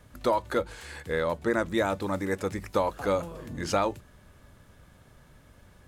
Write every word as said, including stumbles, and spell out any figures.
TikTok. Eh, ho appena avviato una diretta TikTok. Oh. Esau.